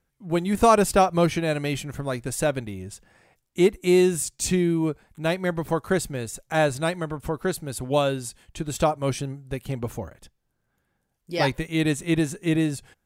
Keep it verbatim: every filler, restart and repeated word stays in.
when you thought of stop motion animation from like the seventies, it is to Nightmare Before Christmas as Nightmare Before Christmas was to the stop motion that came before it. Yeah. Like the, it is, it is, it is